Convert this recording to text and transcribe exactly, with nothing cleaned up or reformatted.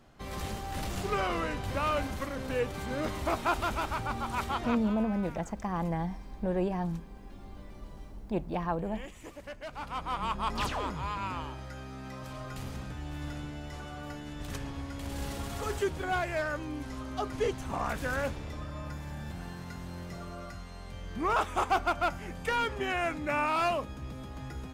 วันนี้มันวันหยุดราชการนะรู้หรือยังหยุดยาวด้วยCould you try um, a bit harder? Come here now!